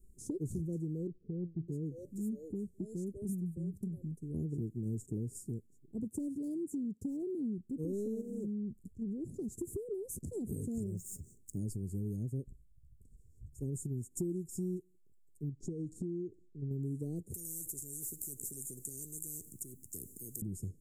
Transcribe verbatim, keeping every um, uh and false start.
Esses Vladimir könnten dort nicht schlossen. Aber zuerst Lenzi, Tommy, du bist ähm, die Woche, hast du viel ausgekauft? Also, was soll ich anfangen? Das war in Zürich und J Q, und wenn wir die Werke gelegt, das war easy, die hat vielleicht gerne gegeben, tipptopp, oben raus.